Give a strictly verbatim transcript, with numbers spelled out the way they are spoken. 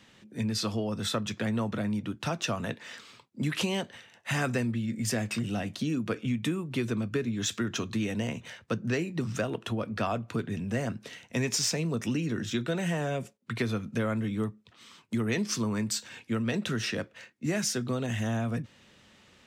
and this is a whole other subject I know, but I need to touch on it. You can't have them be exactly like you, but you do give them a bit of your spiritual D N A, but they develop to what God put in them. And it's the same with leaders. You're going to have, because of they're under your, your influence, your mentorship. Yes, they're going to have a